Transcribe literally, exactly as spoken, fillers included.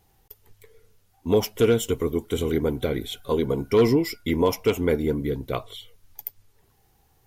Mostres de productes alimentaris, alimentosos i mostres mediambientals.